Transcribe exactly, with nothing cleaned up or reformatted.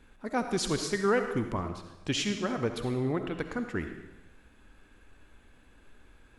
I got this with cigarette coupons to shoot rabbits when we went to the country.